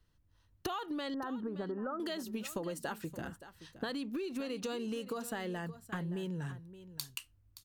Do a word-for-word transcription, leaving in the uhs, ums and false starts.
Third mainland bridge na the longest bridge for West Africa. Na the bridge where they join Lagos Island and mainland.